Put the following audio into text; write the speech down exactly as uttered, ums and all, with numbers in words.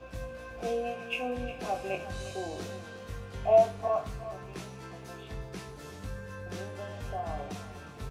A true public school. Airport